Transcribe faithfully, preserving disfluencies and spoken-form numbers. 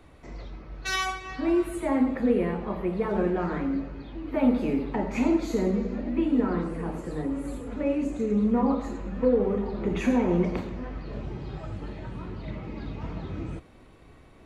Please stand clear of the yellow line. Thank you. Attention, V-Line customers. Please do not board the train